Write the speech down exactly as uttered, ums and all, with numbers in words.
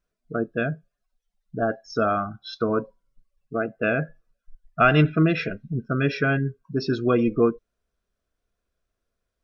right there. That's uh, stored right there. And information. Information, this is where you go